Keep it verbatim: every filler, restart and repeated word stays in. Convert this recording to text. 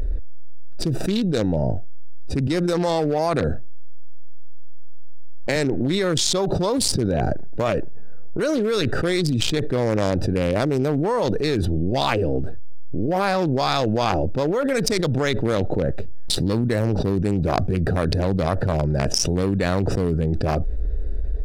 to feed them all, to give them all water. And we are so close to that. But really, really crazy shit going on today. I mean, the world is wild. Wild, wild, wild. But we're going to take a break real quick. slow down clothing dot big cartel dot com. That's slow down clothing dot com.